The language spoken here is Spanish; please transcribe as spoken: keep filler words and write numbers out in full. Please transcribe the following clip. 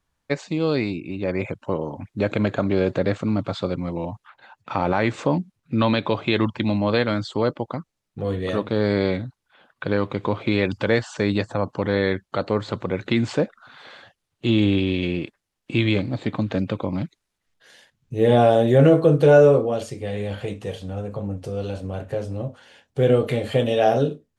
precio y, y ya dije, pues ya que me cambió de teléfono, me pasó de nuevo al iPhone. No me cogí el último modelo en su época. Muy Creo bien. que, creo que cogí el trece y ya estaba por el catorce, por el quince. Y, y bien, estoy contento con él. Ya, yo no he encontrado, igual sí que hay haters, ¿no? De como en todas las marcas, ¿no? Pero que en general.